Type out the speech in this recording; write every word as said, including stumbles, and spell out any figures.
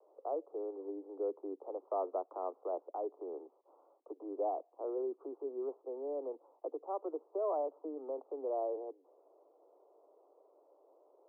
iTunes, or you can go to kennethfrog.com slash iTunes to do that. I really appreciate you listening in. And at the top of the show, I actually mentioned that I had